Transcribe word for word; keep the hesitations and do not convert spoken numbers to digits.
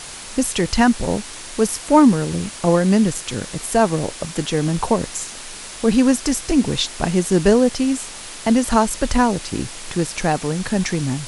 Mister Temple was formerly our minister at several of the German courts, where he was distinguished by his abilities and his hospitality to his traveling countrymen.